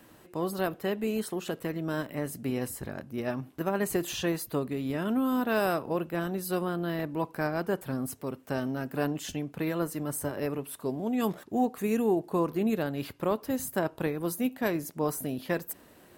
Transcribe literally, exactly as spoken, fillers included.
Pozdrav tebi i slušateljima S B S radija. dvadeset šestog januara organizovana je blokada transporta na graničnim prijelazima sa Europskom unijom u okviru koordiniranih protesta prevoznika iz Bosne i Hercegovine